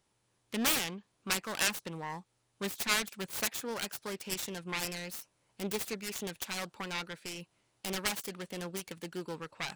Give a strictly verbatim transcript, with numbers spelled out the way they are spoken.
The man, Michael Aspinwall, was charged with sexual exploitation of minors and distribution of child pornography and arrested within a week of the Google request.